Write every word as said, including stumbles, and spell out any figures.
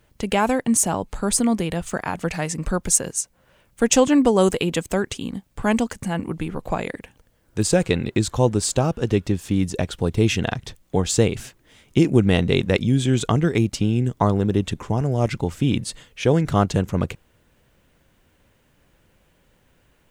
to gather and sell personal data for advertising purposes. For children below the age of thirteen, parental consent would be required. The second is called the Stop Addictive Feeds Exploitation Act, or SAFE. It would mandate that users under eighteen are limited to chronological feeds showing content from a